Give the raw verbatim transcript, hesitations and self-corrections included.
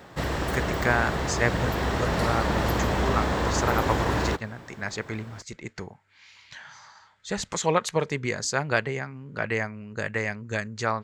Ketika saya ber- ber- menuju pulang, terserah apapun masjidnya nanti. Nah, saya pilih masjid itu. Saya sholat seperti biasa, nggak ada yang nggak ada yang nggak ada yang ganjal,